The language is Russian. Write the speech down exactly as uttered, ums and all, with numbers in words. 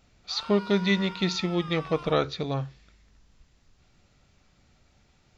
Сколько денег я сегодня потратила?